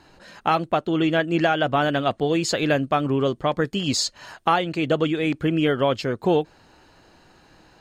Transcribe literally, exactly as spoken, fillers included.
ang patuloy na nilalabanan ng apoy sa ilan pang rural properties. Ayon kay W A Premier Roger Cook,